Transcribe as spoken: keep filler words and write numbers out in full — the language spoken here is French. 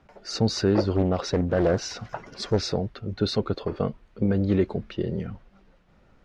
cent seize rue Marcel Balas, soixante, deux cent quatre-vingts Magny-lès-Compiègne